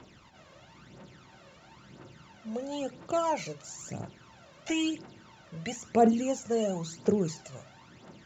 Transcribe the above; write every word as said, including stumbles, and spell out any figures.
Мне кажется, ты бесполезное устройство.